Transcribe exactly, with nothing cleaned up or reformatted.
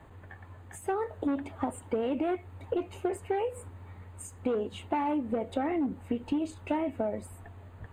Sun It has stated its first race, staged by veteran British drivers.